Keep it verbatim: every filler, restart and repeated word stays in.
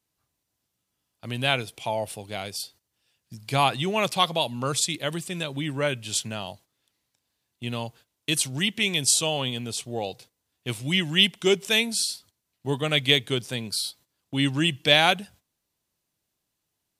I mean, that is powerful, guys. God, you want to talk about mercy? Everything that we read just now, you know, it's reaping and sowing in this world. If we reap good things, we're going to get good things. We reap bad,